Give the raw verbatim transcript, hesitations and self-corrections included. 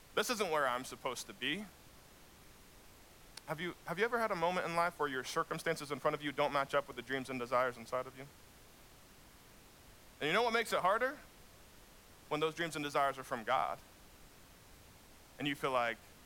This isn't where I'm supposed to be. Have you, have you ever had a moment in life where your circumstances in front of you don't match up with the dreams and desires inside of you? And you know what makes it harder? When those dreams and desires are from God. And you feel like,